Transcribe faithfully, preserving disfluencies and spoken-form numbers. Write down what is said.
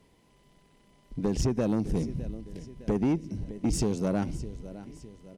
Del siete al once. Pedid y se os dará.